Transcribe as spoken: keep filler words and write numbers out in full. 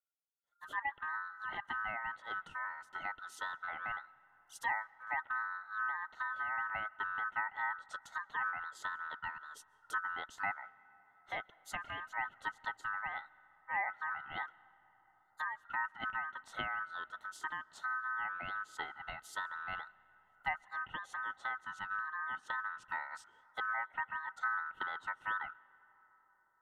That's increasing your chances of meeting your seven scores, and more quickly attaining future freedom.